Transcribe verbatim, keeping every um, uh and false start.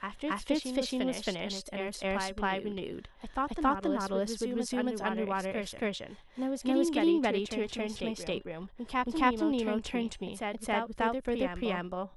After its After fishing, fishing was finished and its air supply renewed, I thought the, I thought the Nautilus would resume its underwater excursion, and I was getting, I was getting ready to return to my stateroom when Captain, Captain Nemo turned to me and said, without further preamble,